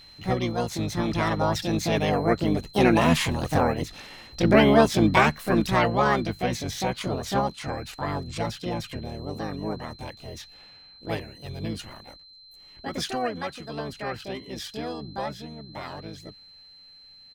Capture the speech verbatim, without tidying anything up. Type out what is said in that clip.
Cody Wilson's hometown of Austin say they are working with international authorities to bring Wilson back from Taiwan to face a sexual assault charge filed just yesterday. We'll learn more about that case later in the news roundup. But the story much of the Lone Star State is still buzzing about is the